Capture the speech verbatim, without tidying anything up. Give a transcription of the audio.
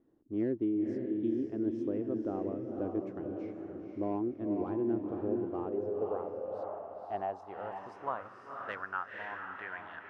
Near these, he and the slave Abdallah dug a trench, long and wide enough to hold the bodies of the robbers, and as the earth was light, they were not long in doing it.